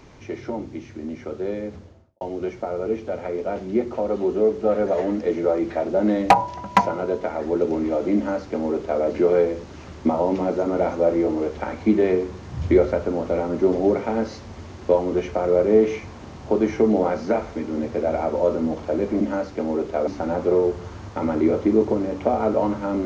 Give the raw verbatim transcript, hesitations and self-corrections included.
ششم پیش بینی شده، آموزش پرورش در حقیقت یک کار بزرگ داره و اون اجرایی کردن سند تحول بنیادین هست که مورد توجه مقام معظم رهبری و مورد تاکید ریاست محترم جمهور هست و آموزش پرورش خودش رو موظف میدونه که در ابعاد مختلف این هست که مورد توجه سند رو عملیاتی بکنه. تا الان هم